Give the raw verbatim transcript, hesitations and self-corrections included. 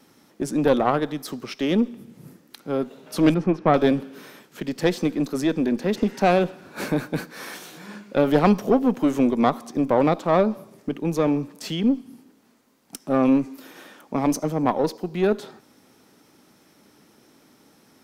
ist in der Lage, die zu bestehen. Äh, zumindest mal den, für die Technik Interessierten den Technikteil. äh, wir haben Probeprüfungen gemacht in Baunatal mit unserem Team ähm, und haben es einfach mal ausprobiert.